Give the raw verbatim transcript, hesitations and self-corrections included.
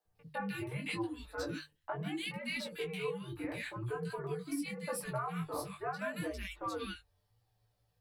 निर्धारित रोग छल। अनेक देश में एहि रोग के हुनकर पड़ोसी देशक नाम सँ जानल जाइत छल।